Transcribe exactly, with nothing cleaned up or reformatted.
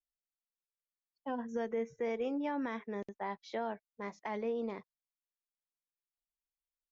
شاهزاده زرین یا مهناز افشار، مسئله این است.